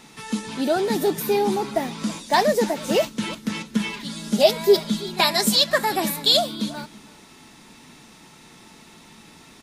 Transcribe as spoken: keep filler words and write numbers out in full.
いろんな属性を持った彼女たち。元気、楽しいことが好き。